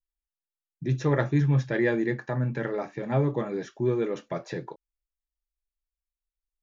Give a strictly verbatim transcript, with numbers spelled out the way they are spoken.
Dicho grafismo estaría directamente relacionado con el escudo de los Pacheco.